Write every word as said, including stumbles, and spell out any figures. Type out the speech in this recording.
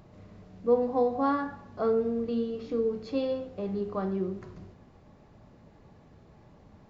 Bong Hiong Hwa, Eng Lee Seok Chee and Lee Kuan Yew